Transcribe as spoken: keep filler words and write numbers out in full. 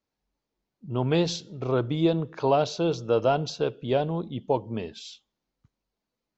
Només rebien classes de dansa, piano i poc més.